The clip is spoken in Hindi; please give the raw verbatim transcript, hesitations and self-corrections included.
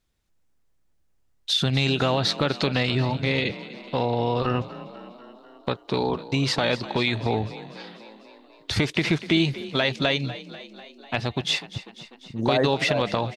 सुनील गावस्कर तो नहीं होंगे। और पतोड़ी शायद कोई हो। फिफ्टी फिफ्टी लाइफ लाइन, ऐसा कुछ। कोई दो लाइफ ऑप्शन लाइन। बताओ।